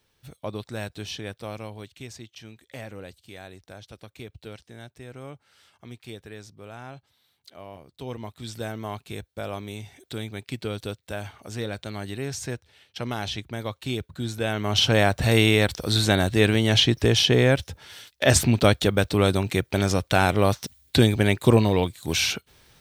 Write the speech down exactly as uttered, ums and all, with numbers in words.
adott lehetőséget arra, hogy készítsünk erről egy kiállítást, tehát a kép történetéről, ami két részből áll. A torma küzdelme a képpel, ami tulajdonképpen kitöltötte az élete nagy részét, és a másik meg a kép küzdelme a saját helyéért, az üzenet érvényesítéséért. Ezt mutatja be tulajdonképpen ez a tárlat, tulajdonképpen egy kronológikus